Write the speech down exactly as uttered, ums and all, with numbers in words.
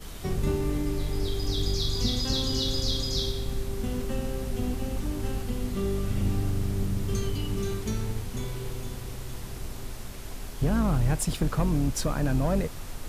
Ja, herzlich willkommen zu einer neuen